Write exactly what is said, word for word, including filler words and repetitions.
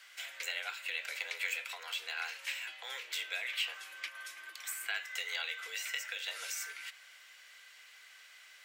Vous allez voir que les Pokémon que je vais prendre en général ont du bulk, savent tenir les coups, c'est ce que j'aime aussi.